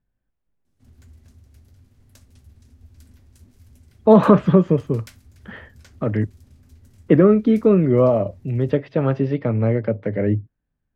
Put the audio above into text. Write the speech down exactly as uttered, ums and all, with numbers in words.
ああ、そうそうそう。ある。え、ドンキーコングはめちゃくちゃ待ち時間長かったからい